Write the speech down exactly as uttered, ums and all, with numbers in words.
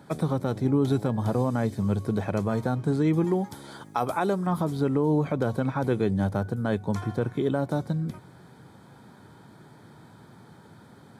تخطاتيلو زتمهرو ناي تمرت دحر بايتان تزيبلو اب عالمنا خب زلو وحداتن حدغኛታትን ናይ ኮምፒውተር ክኢላታትን